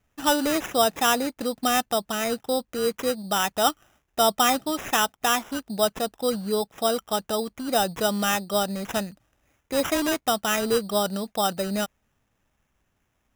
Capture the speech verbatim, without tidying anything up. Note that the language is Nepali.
हरूले स्वचालित रूपमा तपाईँको पेचेकबाट तपाईँको साप्ताहिक बचतको योगफल कटौती र जम्मा गर्नेछन्, त्यसैले तपाईँले गर्नु पर्दैन।